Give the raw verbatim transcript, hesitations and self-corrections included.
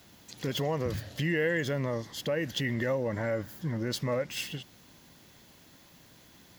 It's one of the few areas in the state that you can go and have, you know, this much